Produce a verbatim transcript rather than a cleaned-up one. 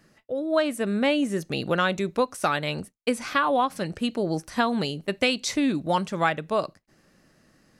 always amazes me when I do book signings is how often people will tell me that they too want to write a book.